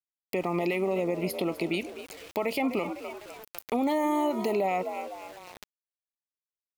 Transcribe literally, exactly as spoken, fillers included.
pero me alegro de haber visto lo que vi. Por ejemplo, una de las